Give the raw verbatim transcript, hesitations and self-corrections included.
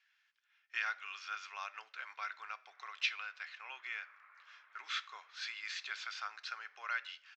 Jak lze zvládnout embargo na pokročilé technologie? Rusko si jistě se sankcemi poradí,